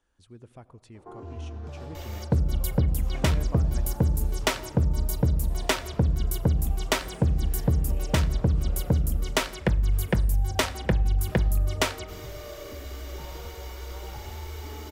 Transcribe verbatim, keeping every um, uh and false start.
with the faculty of cognition which originates